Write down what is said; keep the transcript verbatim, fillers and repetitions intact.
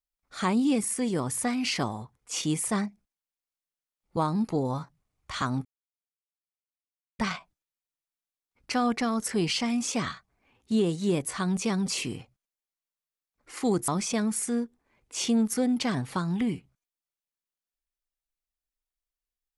寒夜思有三首其三。王勃，唐代。朝朝翠山下，夜夜沧江曲。复凿相思，青樽绽放绿。